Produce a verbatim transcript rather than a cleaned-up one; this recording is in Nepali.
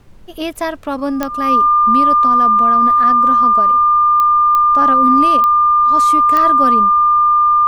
एचआर प्रबन्धकलाई मेरो तलब बढाउन आग्रह गरेँ तर उनले अस्वीकार गरिन्।